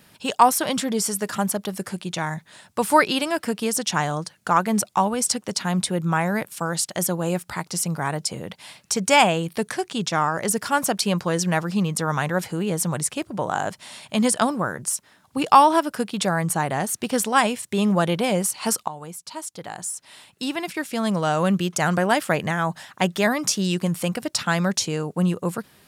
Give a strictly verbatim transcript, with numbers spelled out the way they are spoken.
He also introduces the concept of the cookie jar. Before eating a cookie as a child, Goggins always took the time to admire it first as a way of practicing gratitude. Today, the cookie jar is a concept he employs whenever he needs a reminder of who he is and what he's capable of. In his own words, we all have a cookie jar inside us because life, being what it is, has always tested us. Even if you're feeling low and beat down by life right now, I guarantee you can think of a time or two when you over...